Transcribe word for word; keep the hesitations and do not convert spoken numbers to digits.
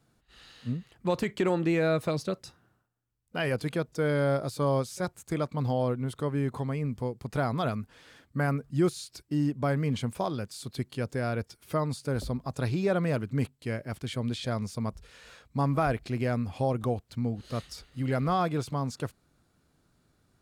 Mm. Vad tycker du om det fönstret? Nej, jag tycker att eh, alltså, sett till att man har, nu ska vi ju komma in på, på tränaren, men just i Bayern München-fallet så tycker jag att det är ett fönster som attraherar mig jävligt mycket, eftersom det känns som att man verkligen har gått mot att Julian Nagelsmann ska